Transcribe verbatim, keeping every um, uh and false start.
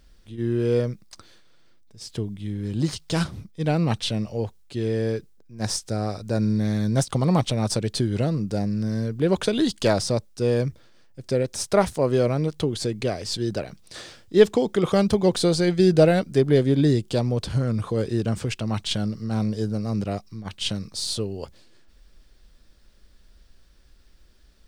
Det stod ju lika i den matchen och nästa, den nästkommande matchen, alltså returen, den blev också lika, så att efter ett straffavgörande tog sig Gais vidare. I F K Åkullsjön tog också sig vidare. Det blev ju lika mot Hörnsjö i den första matchen, men i den andra matchen så